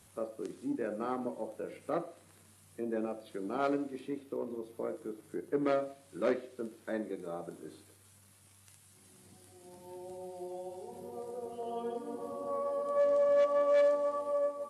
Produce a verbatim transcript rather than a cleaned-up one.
dass durch sie der Name auch der Stadt in der nationalen Geschichte unseres Volkes für immer leuchtend eingegraben ist.